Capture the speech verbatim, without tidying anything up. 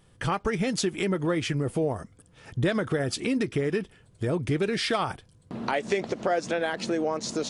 comprehensive immigration reform. Democrats indicated they'll give it a shot. I think the president actually wants to